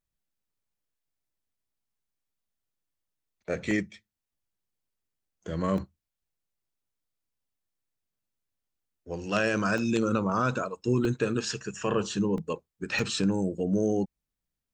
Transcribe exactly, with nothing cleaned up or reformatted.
اكيد. تمام. والله يا معلم انا معاك على طول. انت نفسك تتفرج شنو بالضبط؟ بتحب شنو؟ غموض؟